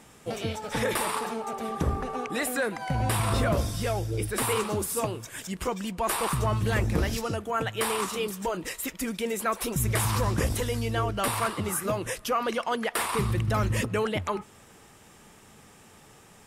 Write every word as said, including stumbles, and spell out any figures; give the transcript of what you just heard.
Listen, yo, yo, it's the same old song. You probably bust off one blank, and now you wanna go on like your name's James Bond. Sip two Guinness, now thinks it gets strong. Telling you now the front end is long. Drama you're on, you're acting for done. Don't let on